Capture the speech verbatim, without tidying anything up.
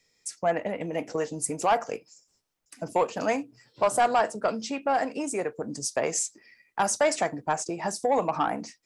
when an imminent collision seems likely. Unfortunately, while satellites have gotten cheaper and easier to put into space, our space tracking capacity has fallen behind,